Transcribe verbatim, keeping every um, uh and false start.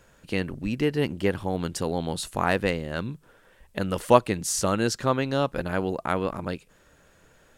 And we didn't get home until almost five a.m. and the fucking sun is coming up, and I will, I will, I'm like,